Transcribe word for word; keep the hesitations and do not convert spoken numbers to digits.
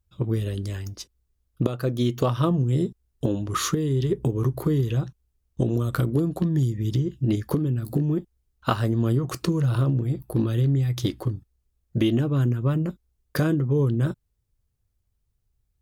obweranyangi bakagiitwa hamwe omu bushwere oburikwera omu mwaka gw'enkumi ibiri n'ikumi na gumwe ahanyuma y'okutuura hamwe kumara emyaka ikumi. Baine abaana bana kandi boona